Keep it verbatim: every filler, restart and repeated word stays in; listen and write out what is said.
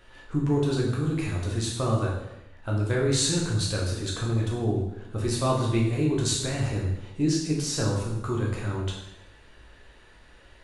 who brought us a good account of his father, and the very circumstance of his coming at all, of his father's being able to spare him, is itself a good account.